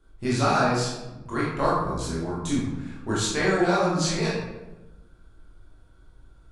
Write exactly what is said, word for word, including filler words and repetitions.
His eyes, great dark ones they were too, were staring out of his head.